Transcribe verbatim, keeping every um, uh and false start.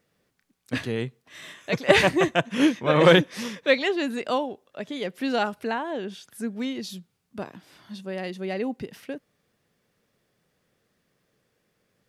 OK. Fait que là... ouais, ouais. Fait que là, je me dis, oh, OK, il y a plusieurs plages. Je dis, oui, je, ben, je, vais y aller, je vais y aller au pif, là.